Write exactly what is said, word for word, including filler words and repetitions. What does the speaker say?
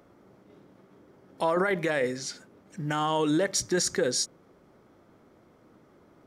Alright guys, now let's discuss